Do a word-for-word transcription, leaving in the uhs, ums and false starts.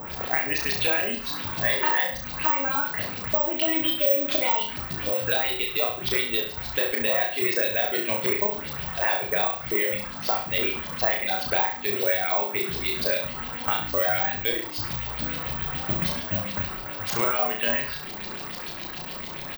And this is Jade. Hey, uh, hi Mark. What are we going to be doing today? Well, today you get the opportunity to step into our shoes as Aboriginal people and have a go at clearing something to eat, taking us back to where our old people used to hunt for our own foods. So where are we, James?